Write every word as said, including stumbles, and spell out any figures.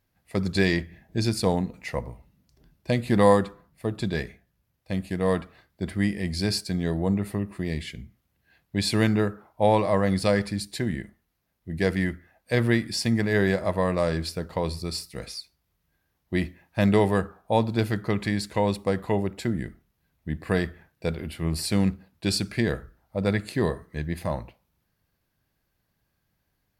for the day is its own trouble. Thank you, Lord, for today. Thank you, Lord, that we exist in your wonderful creation. We surrender all our anxieties to you. We give you every single area of our lives that causes us stress. We hand over all the difficulties caused by COVID to you. We pray that it will soon disappear or that a cure may be found.